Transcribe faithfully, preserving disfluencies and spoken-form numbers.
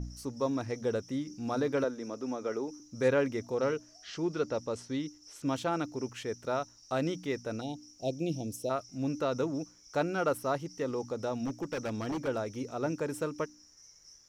ಸುಬ್ಬಮ್ಮ ಹೆಗ್ಗಡತಿ, ಮಲೆಗಳಲ್ಲಿ ಮದುಮಗಳು, ಬೆರಳ್ಗೆ ಕೊರಳ್, ಶೂದ್ರ ತಪಸ್ವಿ, ಸ್ಮಶಾನ ಕುರುಕ್ಷೇತ್ರ, ಅನಿಕೇತನ, ಅಗ್ನಿಹಂಸ ಮುಂತಾದವು ಕನ್ನಡ ಸಾಹಿತ್ಯ ಲೋಕದ ಮುಕುಟದ ಮಣಿಗಳಾಗಿ ಅಲಂಕರಿಸಲ್ಪಟ್ಟ